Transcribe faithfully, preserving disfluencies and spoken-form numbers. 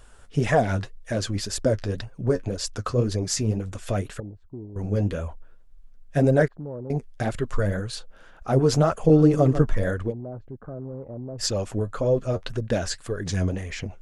He had, as we suspected, witnessed the closing scene of the fight from the schoolroom window. And the next morning, after prayers, I was not wholly unprepared when Master Conway and myself were called up to the desk for examination.